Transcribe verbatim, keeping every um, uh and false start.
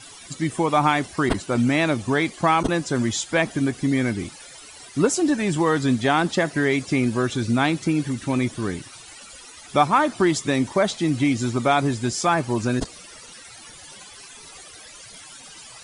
before the high priest, a man of great prominence and respect in the community. Listen to these words in John chapter eighteen, verses nineteen through twenty-three. The high priest then questioned Jesus about his disciples and his